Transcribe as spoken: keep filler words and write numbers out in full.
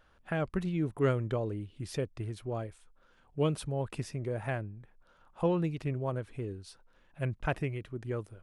"How pretty you've grown, Dolly," he said to his wife, once more kissing her hand, holding it in one of his, and patting it with the other.